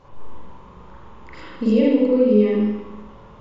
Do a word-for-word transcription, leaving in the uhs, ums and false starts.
е букву е